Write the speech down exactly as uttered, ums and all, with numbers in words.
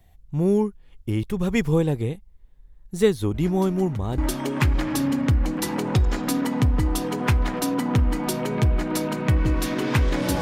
মোৰ এইটো ভাবি ভয় লাগে যে যদি মই মোৰ মাত